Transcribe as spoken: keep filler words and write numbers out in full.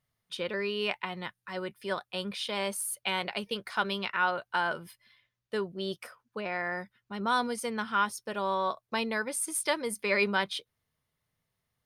jittery and I would feel anxious. And I think coming out of the week where my mom was in the hospital, my nervous system is very much